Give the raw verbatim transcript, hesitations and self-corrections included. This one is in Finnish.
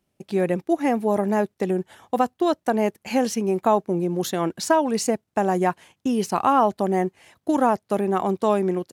tekijöiden puheenvuoronäyttelyn ovat tuottaneet Helsingin kaupunginmuseon Sauli Seppälä ja Iisa Aaltonen. Kuraattorina on toiminut